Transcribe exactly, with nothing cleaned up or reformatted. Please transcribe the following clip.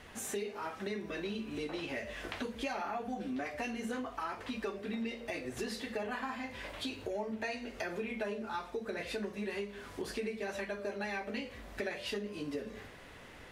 से आपने मनी लेनी है, तो क्या वो मैकेनिज्म आपकी कंपनी में एग्जिस्ट कर रहा है कि ऑन टाइम एवरी टाइम आपको कलेक्शन होती रहे? उसके लिए क्या सेटअप करना है आपने? Collection engine.